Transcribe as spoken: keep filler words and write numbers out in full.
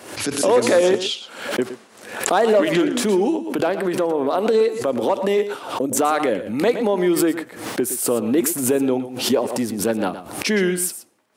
Witzige okay. Message. I love you too. Bedanke mich nochmal beim André, beim Rodney und sage Make More Music. Bis zur nächsten Sendung hier auf diesem Sender. Tschüss.